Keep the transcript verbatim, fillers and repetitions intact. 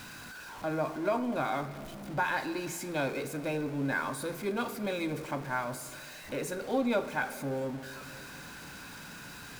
a lot longer, but at least you know it's available now. So if you're not familiar with Clubhouse, it's an audio platform